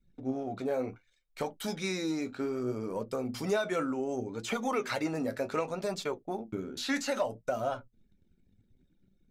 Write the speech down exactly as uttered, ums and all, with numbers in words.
그냥 격투기 그 어떤 분야별로 그 최고를 가리는 약간 그런 콘텐츠였고 그 실체가 없다.